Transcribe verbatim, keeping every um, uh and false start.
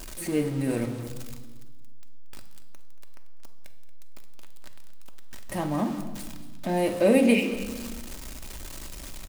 Silelim diyorum. Tamam. Ee, öyle